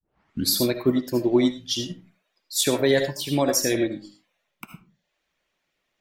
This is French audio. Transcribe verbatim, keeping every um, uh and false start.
Son acolyte androïde J surveille attentivement la cérémonie.